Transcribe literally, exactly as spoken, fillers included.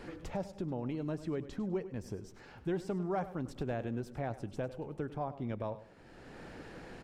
testimony unless you had two witnesses. There's some reference to that in this passage. That's what they're talking about.